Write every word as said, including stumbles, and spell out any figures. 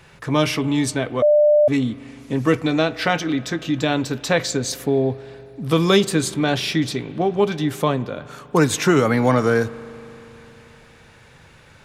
commercial news network in Britain, and that tragically took you down to Texas for the latest mass shooting. What, what did you find there? Well, it's true. I mean, one of the